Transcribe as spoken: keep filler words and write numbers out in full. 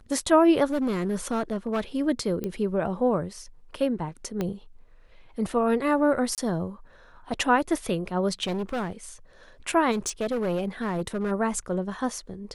The story of the man who thought of what he would do if he were a horse came back to me, and for an hour or so I tried to think I was Jenny Brice, trying to get away and hide from a rascal of a husband